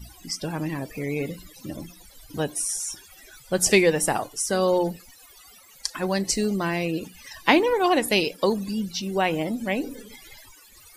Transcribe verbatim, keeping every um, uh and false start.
You still haven't had a period? No. Let's let's figure this out. So I went to my, I never know how to say it, O B G Y N, right?